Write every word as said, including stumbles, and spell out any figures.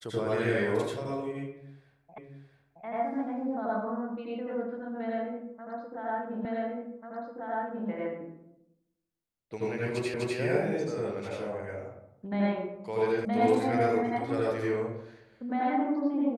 जो बने रहे हो अच्छा काम ये। ऐसा नहीं कि बाबू में पीते हो तो तुम मेरा भी आपसे साथ ही नहीं ले रहे थे। तुमने कुछ कुछ किया है ऐसा नशा वगैरह? नहीं। कॉलेज में दोस्त वगैरह हो तो जाती हो। मैंने कुछ नहीं